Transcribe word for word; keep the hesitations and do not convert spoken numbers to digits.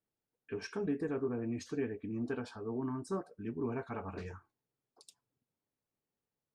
Euskal literaturaren historiarekin interesa dugunontzat liburu erakargarria.